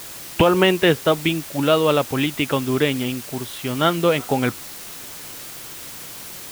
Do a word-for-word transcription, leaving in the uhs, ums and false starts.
Actualmente está vinculado a la política hondureña, incursionando en, con el